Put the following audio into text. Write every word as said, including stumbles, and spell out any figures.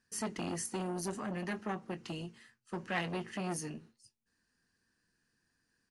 Cities the use of another property for private reasons.